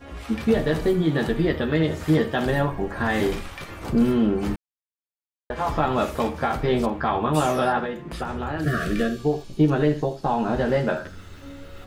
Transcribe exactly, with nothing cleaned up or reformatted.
พี่อาจจะได้ยินแต่พี่อาจจะไม่พี่อาจจะจำไม่ได้ว่าของใครอืมถ้าฟังแบบเก่าๆเพลงเก่าๆมั้งเราเวลาไปตามร้านอาหารจะพวกที่มาเล่นโฟกซองเขาจะเล่นแบบ